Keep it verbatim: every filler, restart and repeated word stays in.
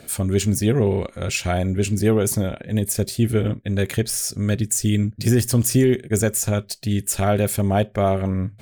von Vision Zero erscheinen. Vision Zero ist eine Initiative in der Krebsmedizin, die sich zum Ziel gesetzt hat, die Zahl der vermeidbaren